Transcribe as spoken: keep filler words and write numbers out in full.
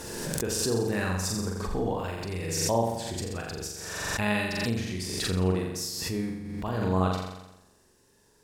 distill down some of the core ideas of the Screwtape Letters and introduce it to an audience who, by and large,